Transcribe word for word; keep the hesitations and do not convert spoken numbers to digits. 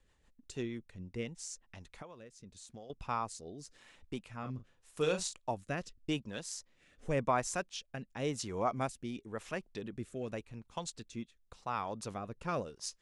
to condense and coalesce into small parcels, become first of that bigness, whereby such an azure must be reflected before they can constitute clouds of other colours.